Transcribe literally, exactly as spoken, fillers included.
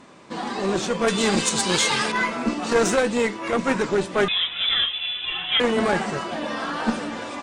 Он еще поднимется, слушай. Сейчас задние копыта хоть поднимать.